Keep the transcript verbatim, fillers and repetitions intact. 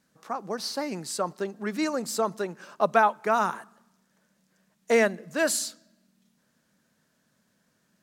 we're saying something, revealing something about God. And this